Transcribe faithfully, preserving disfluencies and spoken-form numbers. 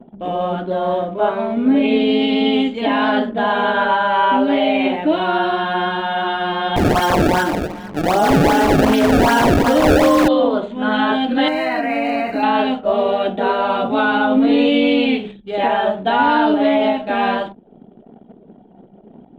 Подобомися здалека, Ісус на смереках, подобомися здалека.